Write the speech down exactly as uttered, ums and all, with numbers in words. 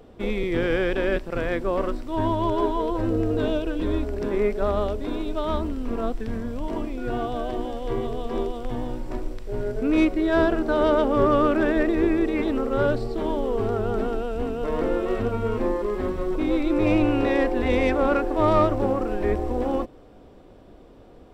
I trädgårdsgång där lyckliga vi vandrat du och jag. Mitt hjärta hör nu din röst så öm. I minnet lever kvar vår lyckor.